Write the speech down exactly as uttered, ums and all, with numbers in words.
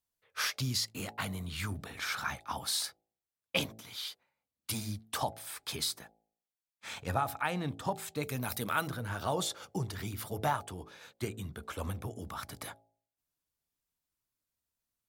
stieß er einen Jubelschrei aus. Endlich die Topfkiste. Er warf einen Topfdeckel nach dem anderen heraus und rief Roberto, der ihn beklommen beobachtete.